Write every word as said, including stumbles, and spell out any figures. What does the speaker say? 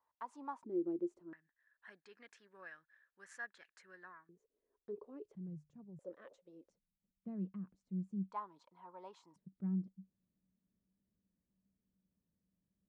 As you must know by this time, her dignity royal was subject to alarms, and quite her most troublesome attribute, very apt to receive damage in her relations with Brandon.